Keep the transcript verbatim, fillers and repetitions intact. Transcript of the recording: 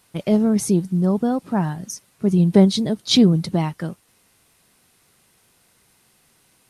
I ever received the Nobel Prize for the invention of chewing tobacco.